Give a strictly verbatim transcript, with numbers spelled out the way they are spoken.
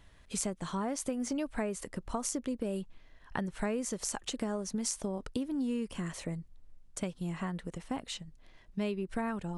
He said the highest things in your praise that could possibly be, and the praise of such a girl as Miss Thorpe, even you, Catherine, taking her hand with affection, may be proud of.